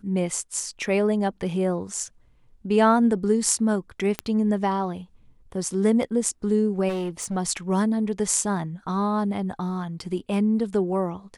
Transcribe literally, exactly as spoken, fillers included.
mists trailing up the hills. Beyond, the blue smoke drifting in the valley. Those limitless blue waves must run under the sun, on and on, to the end of the world.